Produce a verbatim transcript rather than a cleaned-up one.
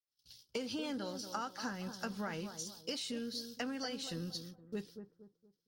It handles all kinds of rights, issues, and relations with